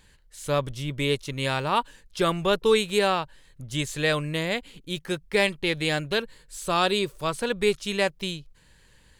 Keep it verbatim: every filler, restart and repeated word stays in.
सब्जी बेचने आह्‌ला चंभत होई गेआ जिसलै उ'न्नै इक घैंटे दे अंदर सारी फसल बेची लैती।